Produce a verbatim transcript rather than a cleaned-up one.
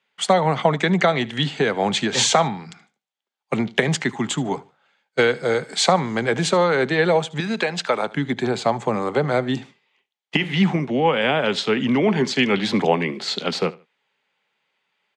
Så snakker hun, har hun igen i gang i et vi her, hvor hun siger ja. sammen, og den danske kultur. Øh, øh, sammen, men er det så er det alle også hvide danskere, der har bygget det her samfund, eller hvem er vi? Det vi, hun bruger, er altså i nogen henseender ligesom dronningens. Altså,